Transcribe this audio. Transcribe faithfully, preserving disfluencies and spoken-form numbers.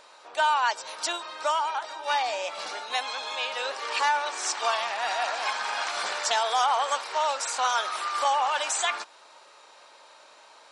Guards to Broadway, remember me to Herald Square. Tell all the folks on forty-second